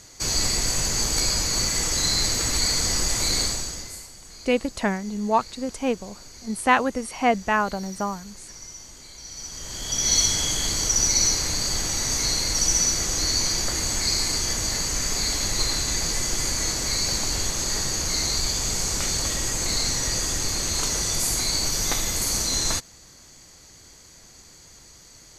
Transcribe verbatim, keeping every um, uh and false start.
David turned and walked to the table and sat with his head bowed on his arms.